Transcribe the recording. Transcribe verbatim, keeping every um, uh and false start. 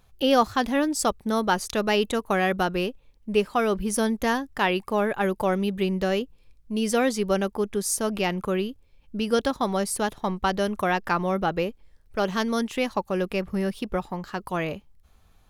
এই অসাধাৰণ স্বপ্ন বাস্তৱায়িত কৰাৰ বাবে দেশৰ অভিযন্তা, কাৰিকৰ আৰু কৰ্মীবৃন্দই নিজৰ জীৱনকো তুচ্ছ জ্ঞান কৰি বিগত সময়ছোৱাত সম্পাদন কৰা কামৰ বাবে প্ৰধানমন্ত্ৰীয়ে সকলোকে ভূয়সী প্ৰশংসা কৰে।